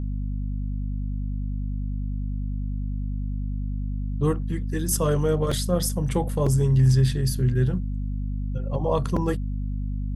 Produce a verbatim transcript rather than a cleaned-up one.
Dört büyükleri saymaya başlarsam çok fazla İngilizce şey söylerim. Ama aklımdaki